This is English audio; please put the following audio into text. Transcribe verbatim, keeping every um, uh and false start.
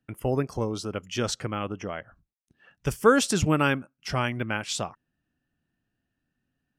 and folding clothes that have just come out of the dryer. The first is when I'm trying to match socks.